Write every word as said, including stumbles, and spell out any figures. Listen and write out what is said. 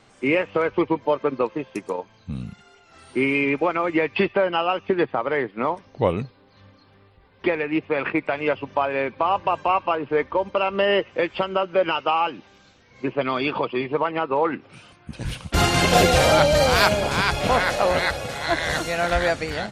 Y eso es un portento físico. Mm. Y bueno, y el chiste de Nadal sí le sabréis, ¿no? ¿Cuál? Que le dice el gitanillo a su padre, papá, papá, dice, cómprame el chándal de Nadal. Dice, no, hijo, se dice bañador. Yo no lo voy a pillar.